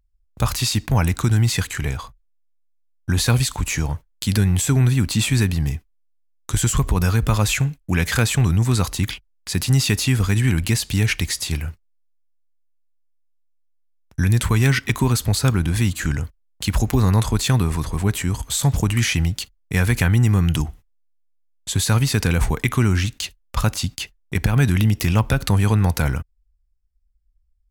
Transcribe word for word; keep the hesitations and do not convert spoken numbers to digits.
Participons à l'économie circulaire. Le service couture, qui donne une seconde vie aux tissus abîmés. Que ce soit pour des réparations ou la création de nouveaux articles, cette initiative réduit le gaspillage textile. Le nettoyage éco-responsable de véhicules, qui propose un entretien de votre voiture sans produits chimiques et avec un minimum d'eau. Ce service est à la fois écologique, pratique et permet de limiter l'impact environnemental.